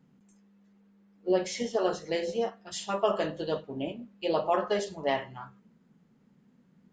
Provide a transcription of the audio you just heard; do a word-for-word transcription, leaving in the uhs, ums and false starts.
L'accés a l'església es fa pel cantó de ponent i la porta és moderna.